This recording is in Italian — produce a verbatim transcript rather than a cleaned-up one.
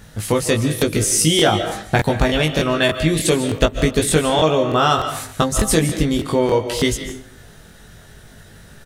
Forse è giusto che sia, l'accompagnamento non è più solo un tappeto sonoro, ma ha un senso ritmico che